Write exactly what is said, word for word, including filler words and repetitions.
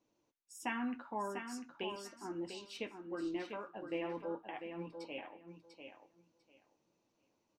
Sound cards, Sound cards based on this chip on this were never chip available, were never at, available retail. at retail.